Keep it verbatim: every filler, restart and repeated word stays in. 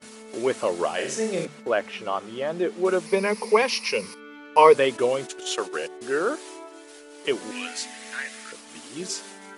With a rising inflection on the end, it would have been a question. Are they going to surrender? It was neither of these.